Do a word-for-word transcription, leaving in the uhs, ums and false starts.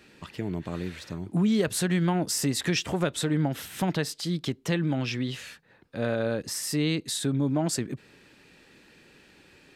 On en parlait juste avant. Oui, absolument. C'est ce que je trouve absolument fantastique et tellement juif. Euh, c'est ce moment... C'est...